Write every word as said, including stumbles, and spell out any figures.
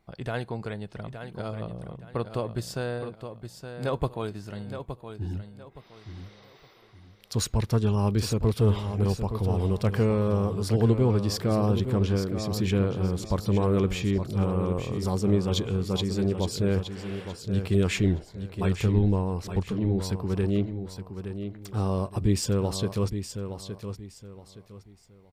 Ideálně konkrétně teda, ideálně konkrétně teda, uh, proto, aby se, proto, aby se neopakovaly ty zranění. Neopakovaly ty zranění. Neopakovaly ty zranění. Co Sparta dělá, aby se proto neopakovalo? No tak z dlouhodobého hlediska říkám, že myslím si, že Sparta má nejlepší zázemí zařízení vlastně díky našim majitelům a sportovnímu úseku vedení, aby se vlastně tyhle